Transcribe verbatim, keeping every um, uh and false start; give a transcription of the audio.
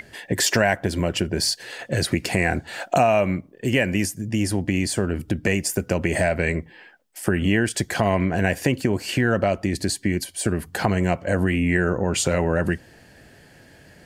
extract as much of this as we can. Um, again, these these will be sort of debates that they'll be having for years to come. And I think you'll hear about these disputes sort of coming up every year or so, or every